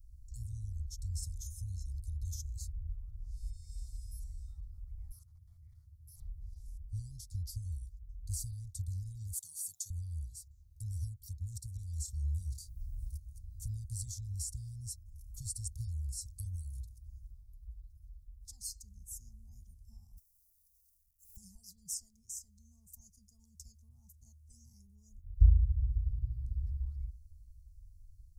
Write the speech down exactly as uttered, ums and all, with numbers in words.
ever launched in such freezing conditions. Launch control decide to delay liftoff for two hours in the hope that most of the ice will melt. From their position in the stands, Krista's parents are worried. Just didn't feel right at all. My husband said, he said, you know, if I could go and take her off that thing, I would.